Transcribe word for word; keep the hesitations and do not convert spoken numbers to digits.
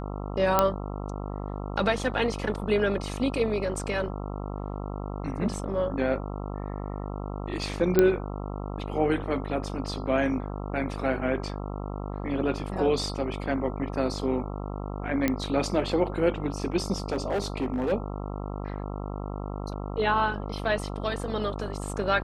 Ja, aber ich habe eigentlich kein Problem damit. Ich fliege irgendwie ganz gern. Finde Mhm. das immer Ja, ich finde, ich brauche auf jeden Fall einen Platz mit so Bein, Beinfreiheit. Ich bin relativ ja. groß, da habe ich keinen Bock, mich da so einengen zu lassen. Aber ich habe auch gehört, du willst dir Business Class ausgeben, oder? Ja, ich weiß, ich bereue es immer noch, dass ich das gesagt